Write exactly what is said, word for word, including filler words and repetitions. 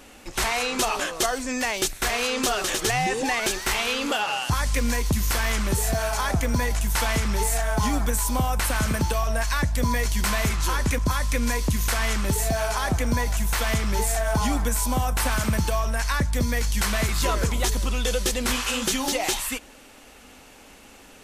Came up, first name famous, last name Amos. I can make you famous, I can make you famous. You've been small time and darling, I can make you major. I can, I can make you famous, I can make you famous. You've been small time and darling, I can make you major. Yo, baby, I can put a little bit of me in you. Yeah.